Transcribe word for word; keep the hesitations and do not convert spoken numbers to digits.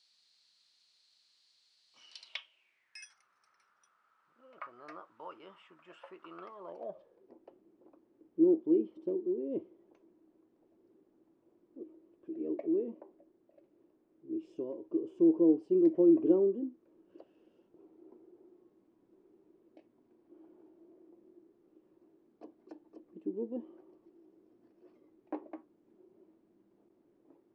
And then that buoy should just fit in there like that. And hopefully it's out the way. Pretty out the way. We sort of got a so-called single point grounding. Bit of rubber.